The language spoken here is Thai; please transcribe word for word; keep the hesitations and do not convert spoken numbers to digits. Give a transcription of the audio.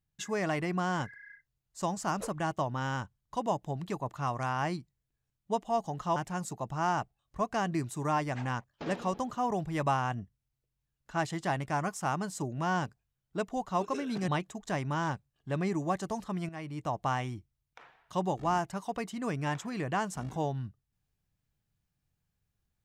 ช่วยอะไรได้มากสองสามสัปดาห์ต่อมาเขาบอกผมเกี่ยวกับข่าวร้ายว่าพ่อของเขาทางสุขภาพเพราะการดื่มสุราอย่างหนักและเขาต้องเข้าโรงพยาบาลค่าใช้จ่ายในการรักษามันสูงมากและพวกเขาก็ไม่มีเงินไมค์ทุกข์ใจมากและไม่รู้ว่าจะต้องทำยังไงดีต่อไปเขาบอกว่าถ้าเขาไปที่หน่วยงานช่วยเหลือด้านสังคม